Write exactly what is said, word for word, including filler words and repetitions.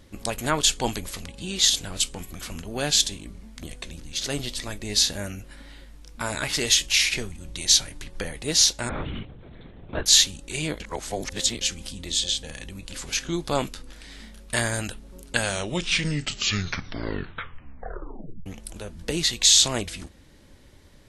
like now it's pumping from the east, now it's pumping from the west. You, you can easily change it like this, and uh, actually I should show you this. I prepared this. Um, let's see here, row voltage is wiki. This is the, the wiki for screw pump, and uh, what you need to think about the basic side view.